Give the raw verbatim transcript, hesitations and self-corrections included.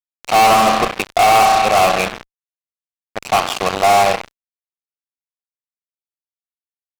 Tlang na kut tik ah mi ralring ka thlak sual lai.